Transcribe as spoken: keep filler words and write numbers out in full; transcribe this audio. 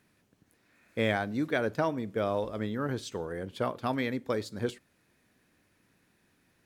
And you got to tell me, Bill, I mean, you're a historian. Tell, tell me any place in the history